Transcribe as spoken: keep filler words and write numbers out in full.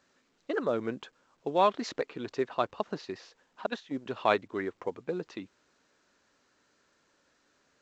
In a moment, a wildly speculative hypothesis had assumed a high degree of probability.